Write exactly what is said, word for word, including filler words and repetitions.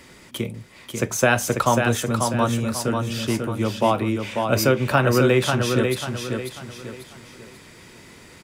King. Success, Success, accomplishments, accomplishments, money, a certain money, shape, certain of, your shape of your body, a certain kind of relationship.